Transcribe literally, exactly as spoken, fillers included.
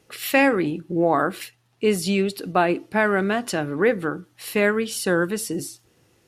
Ferry Wharf is used by Parramatta River Ferry Services.